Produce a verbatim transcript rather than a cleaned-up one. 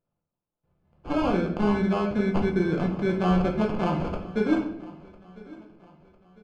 Hello, I'm welcome to the exercise of podcast.